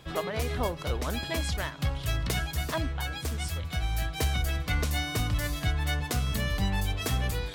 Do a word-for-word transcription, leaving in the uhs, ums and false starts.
Promenade Hole go one place round and balance and swing.